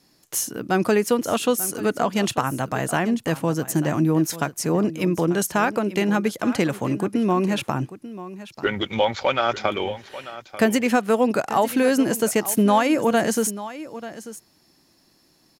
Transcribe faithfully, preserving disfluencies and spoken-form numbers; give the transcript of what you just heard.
Beim Koalitionsausschuss wird auch Jens Spahn dabei sein, der Vorsitzende der Unionsfraktion im Bundestag. Und den habe ich am Telefon. Guten Morgen, Herr Spahn. Schönen guten Morgen, Frau Naht. Hallo. Können Sie die Verwirrung auflösen? Ist das jetzt neu oder ist es...